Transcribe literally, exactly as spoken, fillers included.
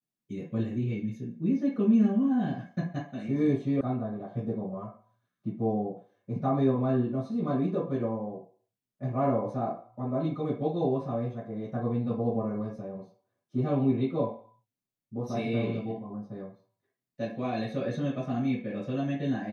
Y después les dije y me dicen: "Hubiese comido más". Sí, sí, me encanta que la gente coma. Tipo, está medio mal, no sé si mal visto, pero es raro. O sea, cuando alguien come poco, vos sabés ya que está comiendo poco por vergüenza, digamos. Si es algo muy rico, vos sabés que está comiendo Sí, poco por vergüenza, digamos. tal cual, eso eso me pasa a mí, pero solamente en la